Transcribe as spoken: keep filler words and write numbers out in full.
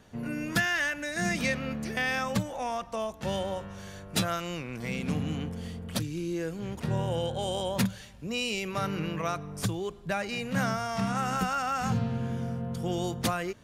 แม่เนื้อเย็นแถวอตกนั่งให้หนุ่มเพลียงคลอนี่มันรักสูตรใดนาโทรไป